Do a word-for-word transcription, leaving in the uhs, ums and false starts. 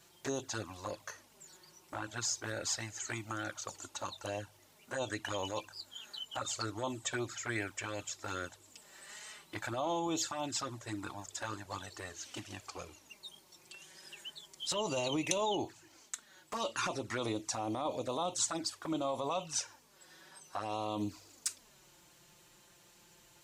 Good look. Right, just to be able to see three marks up the top there. There they go, look. That's the one, two, three of George the Third. You can always find something that will tell you what it is, give you a clue. So there we go. But had a brilliant time out with the lads. Thanks for coming over, lads. Um...